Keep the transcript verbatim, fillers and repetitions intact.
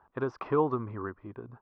"It has killed him," he repeated.